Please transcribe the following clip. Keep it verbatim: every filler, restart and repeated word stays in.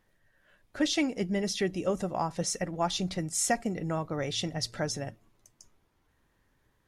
Cushing administered the oath of office at Washington's second inauguration as president.